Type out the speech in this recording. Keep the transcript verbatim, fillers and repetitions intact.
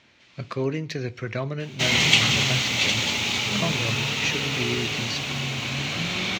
According to the predominant notion of the pathogen, condoms shouldn't be used in sport.